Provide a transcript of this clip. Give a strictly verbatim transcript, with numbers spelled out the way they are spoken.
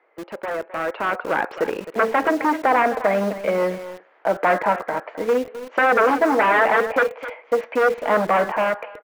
to play a Bartok Rhapsody. The second piece that I'm playing is a Bartok Rhapsody. So the reason why I picked this piece and Bartok